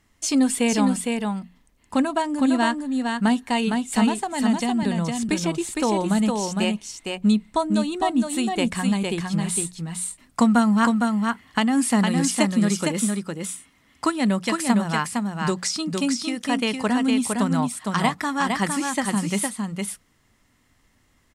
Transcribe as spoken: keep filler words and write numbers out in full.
死の正論。この番組は毎回さまざまなジャンルのスペシャリストをお招きして日本の今について考えていきます。こんばんは。こんばんは。アナウンサーの吉崎典子です。今夜のお客様は独身研究家でコラムニストの荒川和久さんです。